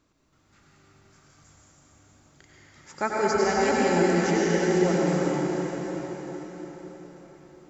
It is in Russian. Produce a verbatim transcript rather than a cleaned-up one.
В какой стране принадлежит Калифорния?